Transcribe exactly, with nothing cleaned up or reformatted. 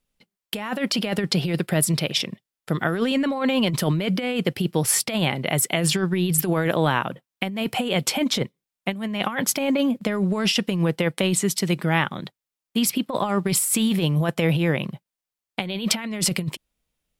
gathered together to hear the presentation. From early in the morning until midday, the people stand as Ezra reads the word aloud, and they pay attention. And when they aren't standing, they're worshiping with their faces to the ground. These people are receiving what they're hearing. And anytime there's a confusion,